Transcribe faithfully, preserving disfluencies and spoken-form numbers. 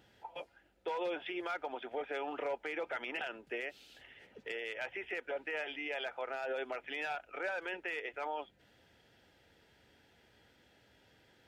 todo encima como si fuese un ropero caminante. Eh, así se plantea el día, la jornada de hoy, Marcelina. Realmente estamos